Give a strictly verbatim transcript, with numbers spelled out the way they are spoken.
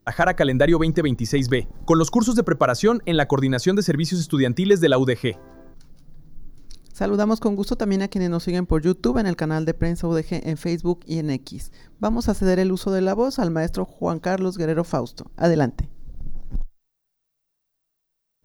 Guadalajara Calendario veinte veintiséis B, con los cursos de preparación en la Coordinación de Servicios Estudiantiles de la U D G. Saludamos con gusto también a quienes nos siguen por YouTube, en el canal de Prensa U D G, en Facebook y en X. Vamos a ceder el uso de la voz al maestro Juan Carlos Guerrero Fausto. Adelante.